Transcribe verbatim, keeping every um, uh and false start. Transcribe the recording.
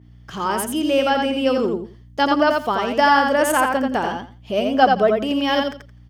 ಖಾಸಗಿ ಲೇವಾದೇವಿಯವ್ರು ತಮಗ ಫಾಯಿದಾ ಆದ್ರ ಸಾಕಂತ ಹೆಂಗ ಬಡ್ಡಿ ಮ್ಯಾಲ್